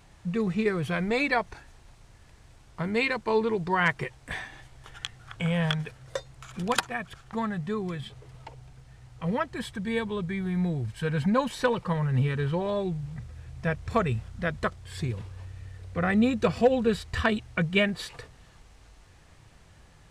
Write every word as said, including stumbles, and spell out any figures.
do here is I made up I made up a little bracket, and what that's going to do is I want this to be able to be removed. So there's no silicone in here. There's all that putty, that duct seal. But I need to hold this tight against